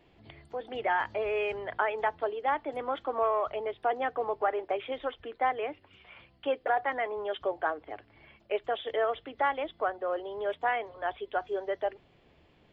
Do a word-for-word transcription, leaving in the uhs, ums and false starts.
Pues mira, en, en la actualidad tenemos como en España como cuarenta y seis hospitales que tratan a niños con cáncer. Estos hospitales, cuando el niño está en una situación determinada,